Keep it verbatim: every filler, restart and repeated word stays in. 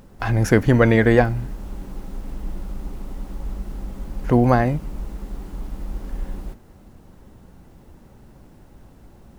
อ่านหนังสือพิมพ์วันนี้หรือยังรู้ไหม